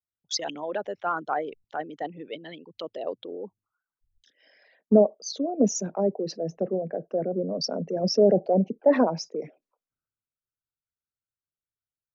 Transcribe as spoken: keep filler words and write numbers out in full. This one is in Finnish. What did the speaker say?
noudatetaan tai, tai miten hyvin ne niin kuin toteutuu? No Suomessa aikuisväestön ruoankäyttöä ja ravinnonsaantia on seurattu ainakin tähän asti